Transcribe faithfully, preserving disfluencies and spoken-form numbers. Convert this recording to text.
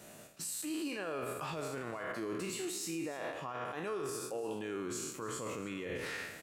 Speaking of husband and wife duo, did you see that pod? I know this is old news for social media.